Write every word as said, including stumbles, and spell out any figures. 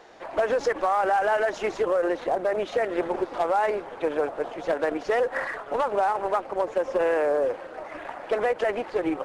Ben, je sais pas, là, là, là je suis sur euh, Albin Michel, j'ai beaucoup de travail, que je, je suis sur Albin Michel. On va voir, on va voir comment ça se... quelle va être la vie de ce livre.